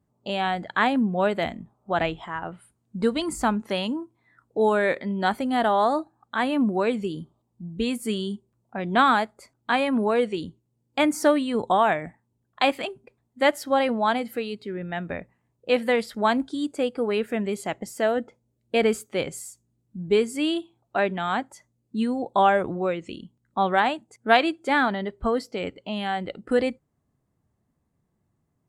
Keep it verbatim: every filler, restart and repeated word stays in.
and I'm more than what I have. Doing something or nothing at all, I am worthy. Busy or not, I am worthy. And so you are. I think that's what I wanted for you to remember. If there's one key takeaway from this episode, it is this. Busy or not, you are worthy. All right? Write it down on a post-it and put it